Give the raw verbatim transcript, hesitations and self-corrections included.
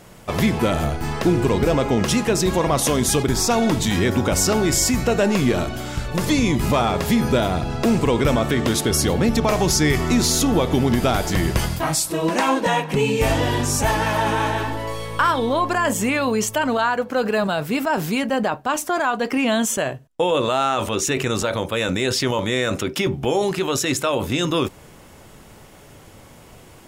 A Vida, um programa com dicas e informações sobre saúde, educação e cidadania. Viva a Vida, um programa feito especialmente para você e sua comunidade. Pastoral da Criança. Alô Brasil, está no ar o programa Viva a Vida da Pastoral da Criança. Olá, você que nos acompanha neste momento, que bom que você está ouvindo